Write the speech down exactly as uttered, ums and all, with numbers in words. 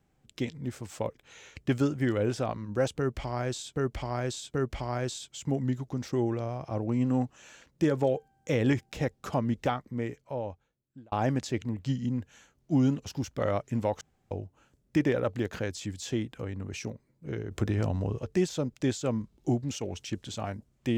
genkendeligt for folk. Det ved vi jo alle sammen. Raspberry Pis, Raspberry Pis, Raspberry Pis, små mikrocontrollere, Arduino, der hvor alle kan komme i gang med at lege med teknologien, uden at skulle spørge en voksen. Det der, der bliver kreativitet og innovation øh, på det her område. Og det som, det som open source chip design, det